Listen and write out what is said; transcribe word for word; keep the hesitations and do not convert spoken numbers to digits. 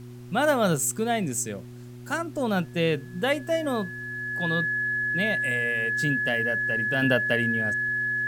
まだまだ少ないんですよ。関東なんて大体のこのね、えー賃貸だったり、段だったりには